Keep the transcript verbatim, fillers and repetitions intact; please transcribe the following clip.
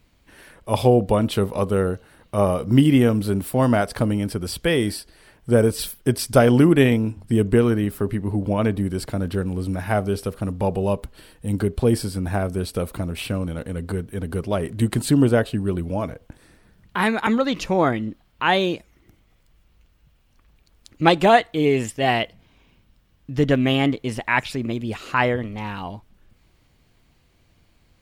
a whole bunch of other uh, mediums and formats coming into the space, that it's it's diluting the ability for people who want to do this kind of journalism to have their stuff kind of bubble up in good places and have their stuff kind of shown in a, in a good in a good light. Do consumers actually really want it? I'm I'm really torn. I my gut is that the demand is actually maybe higher now